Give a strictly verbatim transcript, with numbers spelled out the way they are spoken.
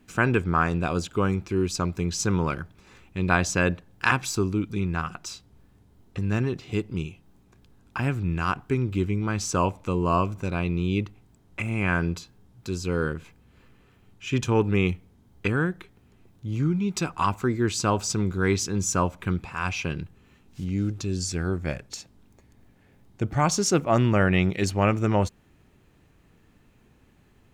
friend of mine that was going through something similar? And I said, absolutely not. And then it hit me. I have not been giving myself the love that I need and deserve. She told me, Eric, you need to offer yourself some grace and self-compassion. You deserve it. The process of unlearning is one of the most